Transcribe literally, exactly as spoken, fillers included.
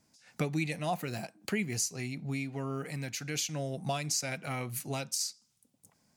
But we didn't offer that previously. We were in the traditional mindset of let's